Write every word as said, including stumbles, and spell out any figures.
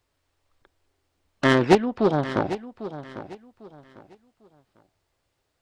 Un vélo pour enfants.